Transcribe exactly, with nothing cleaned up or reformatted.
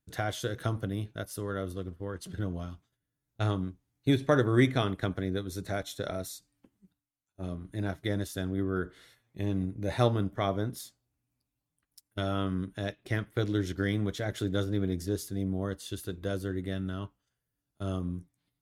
attached to a company. That's the word I was looking for. It's been a while. Um, he was part of a recon company that was attached to us um, in Afghanistan. We were in the Helmand province um, at Camp Fiddler's Green, which actually doesn't even exist anymore. It's just a desert again now. Um,